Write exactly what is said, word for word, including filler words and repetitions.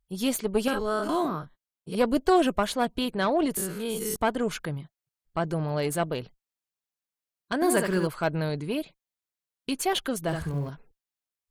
Если бы я была дома, я бы тоже пошла петь на улице вместе с подружками, подумала Изабель. Она закрыла входную дверь и тяжко вздохнула.